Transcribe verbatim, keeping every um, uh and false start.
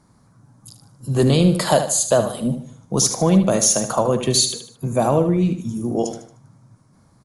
The name "cut spelling" was coined by psychologist Valerie Yuille.